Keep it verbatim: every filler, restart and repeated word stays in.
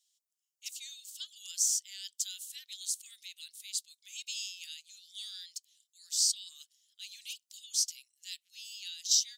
If you follow us at uh, Fabulous Farm Babe on Facebook, maybe uh, you learned or saw a unique posting that we uh, shared